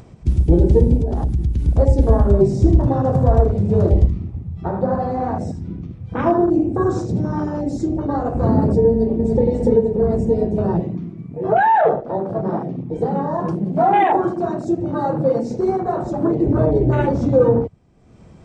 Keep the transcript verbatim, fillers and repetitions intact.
with a fifty S M R A supermodified unit. I've got to ask, how many first-time supermodifieds are in the space to in the grandstand tonight? Oh, come on. Is that all? All first-time supermod fans, stand up so we can recognize you.